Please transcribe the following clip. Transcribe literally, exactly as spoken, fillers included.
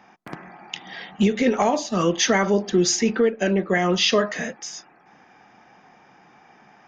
You can also travel through secret underground shortcuts.